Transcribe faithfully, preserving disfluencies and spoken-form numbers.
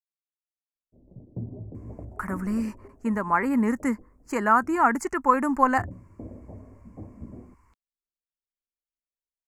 கடவுளே, இந்த மழையை நிறுத்து, எல்லாத்தையும் அடிச்சிட்டு போயிடும் போல.